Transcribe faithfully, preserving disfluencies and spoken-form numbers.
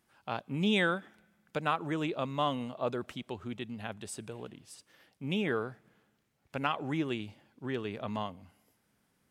Uh, near, but not really among other people who didn't have disabilities. Near, but not really, really among.